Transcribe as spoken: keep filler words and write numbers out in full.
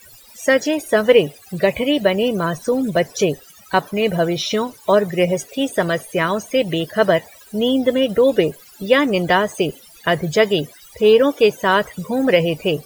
सजे संवरे गठरी बने मासूम बच्चे अपने भविष्यों और गृहस्थी समस्याओं से बेखबर नींद में डूबे या निंदा से अधजगे फेरों के साथ घूम रहे थे।